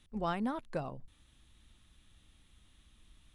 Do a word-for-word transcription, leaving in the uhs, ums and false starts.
Why not go?